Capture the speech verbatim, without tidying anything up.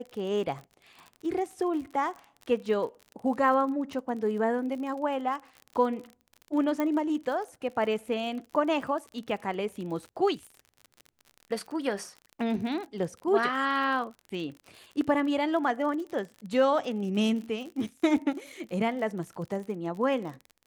qué era. Y resulta que yo jugaba mucho cuando iba donde mi abuela con unos animalitos que parecen conejos y que acá le decimos cuis. Los cuyos. Uh-huh, los cuyos. ¡Wow! Sí. Y para mí eran lo más de bonitos. Yo, en mi mente, eran las mascotas de mi abuela.